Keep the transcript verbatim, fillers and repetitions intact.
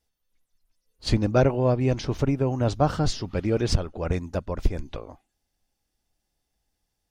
Sin embargo, habían sufrido unas bajas superiores al cuarenta por ciento.